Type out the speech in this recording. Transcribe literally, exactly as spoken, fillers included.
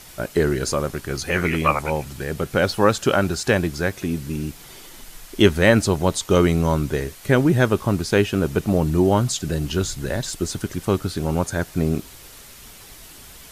uh, area. South Africa is heavily involved there. But perhaps for us to understand exactly the events of what's going on there, can we have a conversation a bit more nuanced than just that, specifically focusing on what's happening